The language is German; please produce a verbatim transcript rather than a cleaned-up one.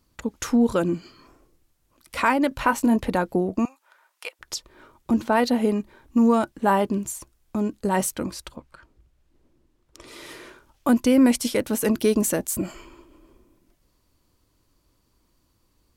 Strukturen, keine passenden Pädagogen gibt und weiterhin nur Leidens- und Leistungsdruck. Und dem möchte ich etwas entgegensetzen.